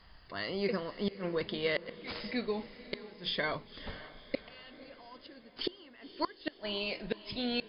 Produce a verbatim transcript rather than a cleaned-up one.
But you can you can wiki it. Google. It was a show. And we all chose a team, and fortunately, the team